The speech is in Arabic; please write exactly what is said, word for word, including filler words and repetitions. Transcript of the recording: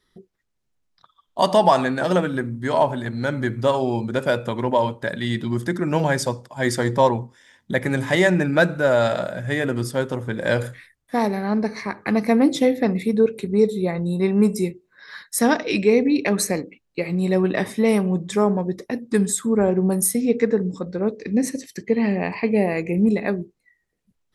اه طبعا، لان اغلب اللي بيقعوا في الادمان بيبداوا بدافع التجربه او التقليد، وبيفتكروا انهم هيسيط- هيسيطروا، لكن الحقيقه ان الماده هي اللي بتسيطر في الاخر. فعلا عندك حق. أنا كمان شايفة إن في دور كبير يعني للميديا، سواء إيجابي أو سلبي. يعني لو الأفلام والدراما بتقدم صورة رومانسية كده، المخدرات الناس هتفتكرها حاجة جميلة قوي.